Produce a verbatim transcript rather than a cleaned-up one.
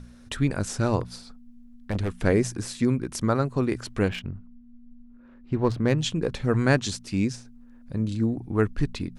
between ourselves, and her face assumed its melancholy expression. He was mentioned at Her Majesty's, and you were pitied.